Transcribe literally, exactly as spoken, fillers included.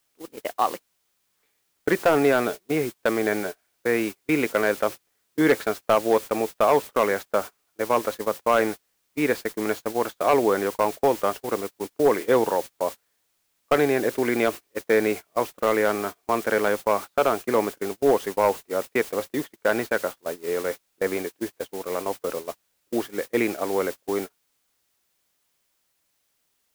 niiden ali. Britannian miehittäminen vei villikaneilta yhdeksänsataa vuotta, mutta Australiasta ne valtasivat vain viidessäkymmenessä vuodessa alueen, joka on kooltaan suurempi kuin puoli Eurooppaa. Kaninien etulinja eteni Australian mantereella jopa sadan kilometrin vuosivauhtia. Tiettävästi yksikään nisäkäslaji ei ole levinnyt yhtä suurella nopeudella uusille elinalueille kuin